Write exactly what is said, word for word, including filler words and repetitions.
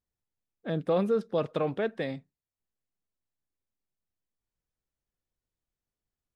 Entonces, por trompete.